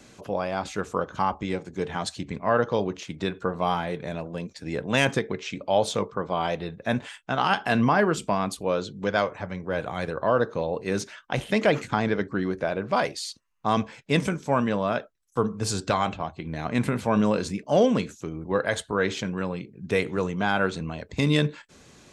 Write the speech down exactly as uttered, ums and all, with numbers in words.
I asked her for a copy of the Good Housekeeping article, which she did provide, and a link to The Atlantic, which she also provided. And and I and my response was, without having read either article, is I think I kind of agree with that advice. Um, infant formula, for this is Don talking now, infant formula is the only food where expiration really date really matters, in my opinion.